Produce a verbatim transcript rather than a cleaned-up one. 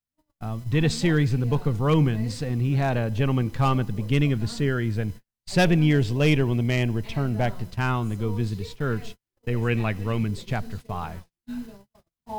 uh, did a series in the book of Romans, and he had a gentleman come at the beginning of the series, and seven years later, when the man returned back to town to go visit his church, they were in like Romans chapter five.